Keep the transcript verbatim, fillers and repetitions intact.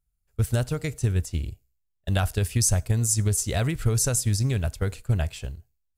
with network activity, and after a few seconds you will see every process using your network connection.